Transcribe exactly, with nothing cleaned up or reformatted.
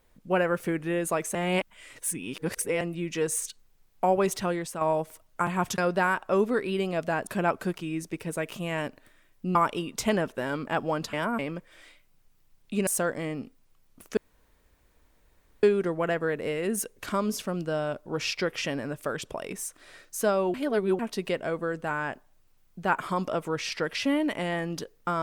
whatever food it is, like say, and you just always tell yourself, I have to know that overeating of that cut out cookies because I can't not eat ten of them at one time, you know, certain food or whatever it is comes from the restriction in the first place. So Taylor, we have to get over that that hump of restriction and um